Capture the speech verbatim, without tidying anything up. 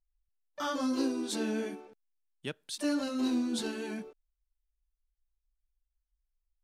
I'm a loser. Yep, still a loser.